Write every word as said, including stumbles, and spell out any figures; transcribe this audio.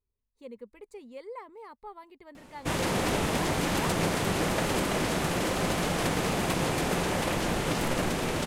எனக்கு பிடிச்ச எல்லாமே அப்பா வாங்கிட்டு வந்திருக்காங்க.